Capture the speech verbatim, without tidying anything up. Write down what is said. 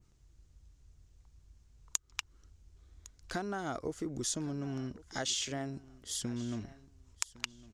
Kan a ofi bosom no mu ahyerɛn sum no mu.